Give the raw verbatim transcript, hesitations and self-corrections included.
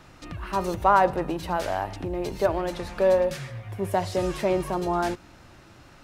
have a vibe with each other. You know, you don't want to just go to the session, train someone,